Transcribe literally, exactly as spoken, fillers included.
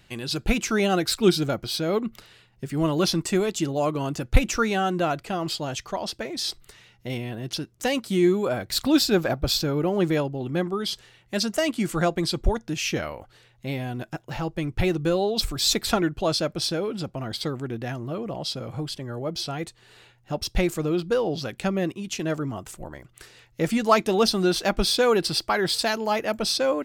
and is a Patreon exclusive episode. If you want to listen to it, you log on to patreon.com slash crawlspace. And it's a thank you, uh, exclusive episode, only available to members. And it's a thank you for helping support this show and helping pay the bills for six hundred plus episodes up on our server to download. Also hosting our website helps pay for those bills that come in each and every month for me. If you'd like to listen to this episode, it's a Spider Satellite episode,